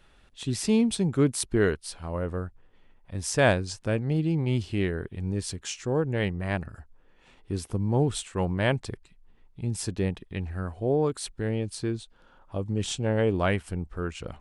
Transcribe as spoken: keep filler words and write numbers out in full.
She seems in good spirits, however, and says that meeting me here in this extraordinary manner is the most romantic incident in her whole experiences of missionary life in Persia.